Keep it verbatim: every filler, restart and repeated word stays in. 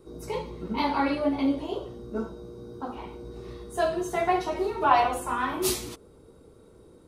That's good. Mm-hmm. And are you in any pain? No. Okay. So I'm going to start by checking your vital signs.